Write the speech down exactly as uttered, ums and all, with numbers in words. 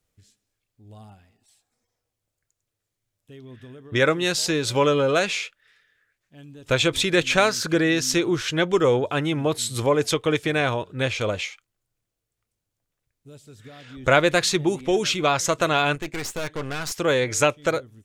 Vědomě si zvolili lež, takže přijde čas, kdy si už nebudou ani moc zvolit cokoliv jiného než lež. Právě tak si Bůh používá Satana a Antikrista jako nástroje k zatr-